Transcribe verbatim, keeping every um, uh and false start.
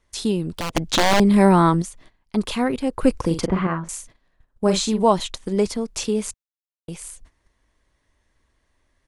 Hume gathered Jo in her arms and carried her quickly to the house, where she washed the little tear-stained face.